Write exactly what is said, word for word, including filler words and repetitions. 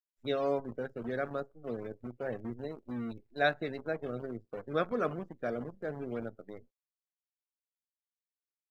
Yo, y todo eso, yo era más como de ver películas de Disney y la sirenita que más me gustó. Y más por la música, la música es muy buena también.